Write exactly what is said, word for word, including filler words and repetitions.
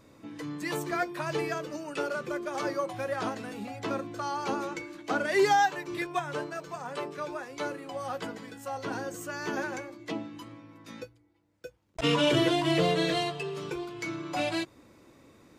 जिसका खालिया नून रत गायो करया नहीं करता। अरे यार की बाण न बाण कवाया रिवाज बिचल से।